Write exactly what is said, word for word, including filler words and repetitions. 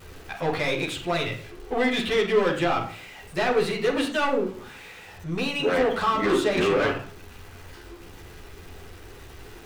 Okay, explain it. We just can't do our job. That was it. There was no meaningful right. conversation. You're, you're right.